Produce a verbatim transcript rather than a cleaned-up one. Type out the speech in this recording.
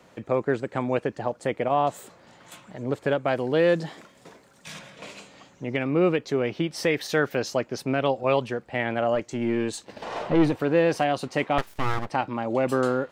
pokers that come with it to help take it off, and lift it up by the lid. And you're going to move it to a heat-safe surface like this metal oil drip pan that I like to use. I use it for this. I also take off on top of my Weber